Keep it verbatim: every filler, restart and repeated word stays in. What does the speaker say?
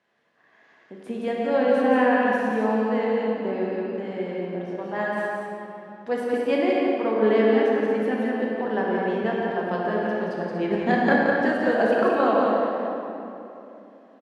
Siguiendo esa visión de de de personas, pues, que tienen problemas precisamente por la bebida, por la falta de responsabilidad, muchas cosas, así como